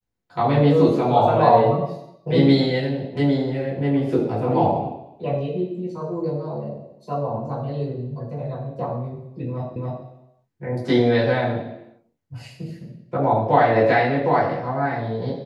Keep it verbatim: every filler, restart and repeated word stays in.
เขาไม่มีสูตรสมหัวสองอะไรเลยมองมั้งเฮ้ยไม่มีไม่มีไม่มีสูตรพักสเฮ้ยมองอย่างนี้ที่ที่เขาพูดกันว่าอะไรสมองสั่งให้ลืมหัวใจสั่งให้จำนี่จริงไหมจริงไหมจริงเลยเพื่อนสมองปล่อยแต่ใจไม่ปล่อยเขาว่าอย่างนี้